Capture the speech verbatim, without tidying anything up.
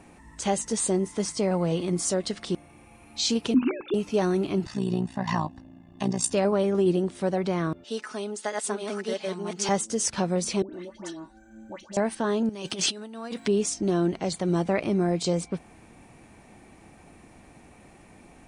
Tess ascends the stairway in search of Keith. She can hear Keith yelling and pleading for help, and a stairway leading further down. He claims that something bit him when Tess discovers him. A terrifying naked humanoid beast known as the Mother emerges before